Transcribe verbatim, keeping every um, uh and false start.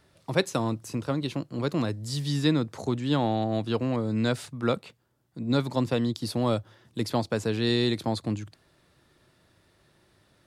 En fait, c'est, un, c'est une très bonne question. En fait, on a divisé notre produit en environ euh, neuf blocs, neuf grandes familles qui sont euh, l'expérience passager, l'expérience conducteur.